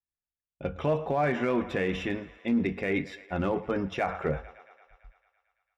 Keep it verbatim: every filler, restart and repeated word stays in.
A clockwise rotation indicates an open chakra.